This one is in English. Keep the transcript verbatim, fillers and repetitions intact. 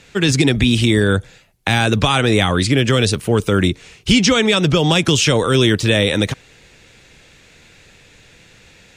is going to be here at the bottom of the hour. He's going to join us at four thirty. He joined me on the Bill Michaels show earlier today, and the